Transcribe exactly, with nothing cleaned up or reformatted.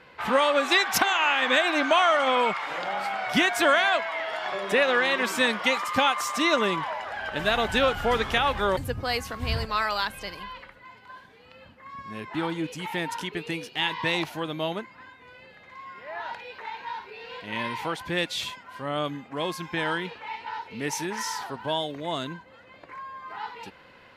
Throw is in time. Haley Morrow gets her out. Taylor Anderson gets caught stealing, and that'll do it for the Cowgirls. It plays from Haley Morrow last inning. The B Y U defense keeping things at bay for the moment. And the first pitch from Rosenberry misses for ball one.